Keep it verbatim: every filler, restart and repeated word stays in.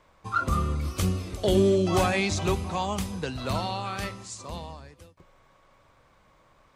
Always look on the light side.